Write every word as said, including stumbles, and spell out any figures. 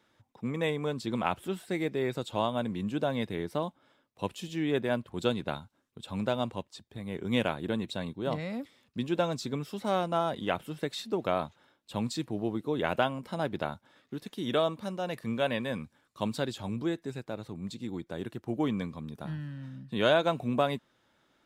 국민의힘은 지금 압수수색에 대해서 저항하는 민주당에 대해서 법치주의에 대한 도전이다. 정당한 법 집행에 응해라 이런 입장이고요. 네. 민주당은 지금 수사나 이 압수수색 시도가 정치 보복이고 야당 탄압이다. 그리고 특히 이런 판단의 근간에는 검찰이 정부의 뜻에 따라서 움직이고 있다. 이렇게 보고 있는 겁니다. 음. 여야 간 공방이